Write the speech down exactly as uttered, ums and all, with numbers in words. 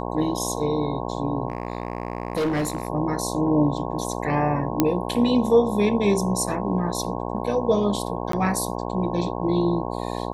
conhecer, de ter mais informações, de buscar, meio que me envolver mesmo, sabe, no assunto, porque eu gosto, é um assunto que me, me